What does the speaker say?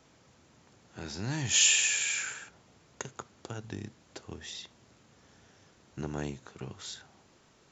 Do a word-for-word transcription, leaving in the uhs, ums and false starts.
а знаешь, как падает осень на мои кроссы?